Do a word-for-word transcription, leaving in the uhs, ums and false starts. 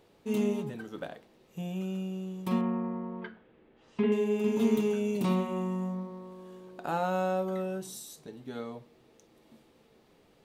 then move it back. I was, then you go.